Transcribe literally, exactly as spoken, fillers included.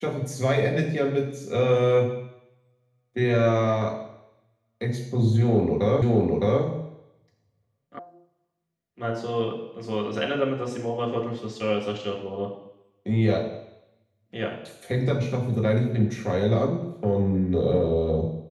Staffel zwei endet ja mit äh, der Explosion, oder? oder? Meinst du, also das endet damit, dass die Mobile Fortress Destroyer zerstört wurde? Ja. Ja. Fängt dann Staffel drei nicht mit dem Trial an von äh,